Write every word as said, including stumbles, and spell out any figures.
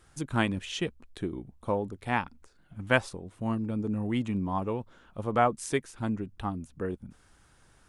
It's a kind of ship, too, called the Cat, a vessel formed on the Norwegian model of about six hundred tons burden.